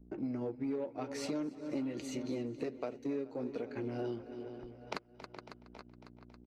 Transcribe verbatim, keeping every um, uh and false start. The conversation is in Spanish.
no vio acción en el siguiente partido contra Canadá.